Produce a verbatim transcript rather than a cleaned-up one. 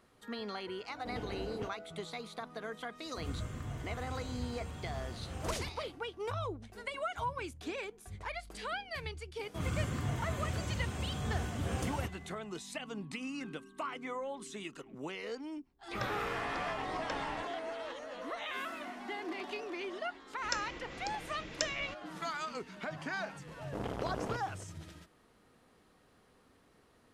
This mean lady evidently likes to say stuff that hurts our feelings. And evidently it does. Wait, wait, no! They weren't always kids. I just turned them into kids because I wanted to defeat them. You had to turn the seven D into five-year-olds so you could win? They're making me look bad. Do something! Uh, hey, kids! Watch this!